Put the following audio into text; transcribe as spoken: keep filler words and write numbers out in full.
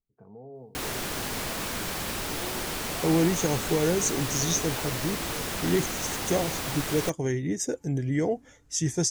Awal-ik ɣef warraz n tezlit tamḥaddit i ak-d-tefka tddukkla taqbaylit n Lyon s yifassen.